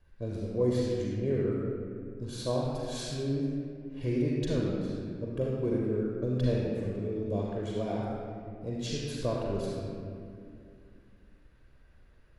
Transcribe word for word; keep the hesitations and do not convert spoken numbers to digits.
As the voices drew nearer, the soft, smooth, hated tones of Dunk Whitaker untangled from the little doctor's lap, and Chip stopped whistling.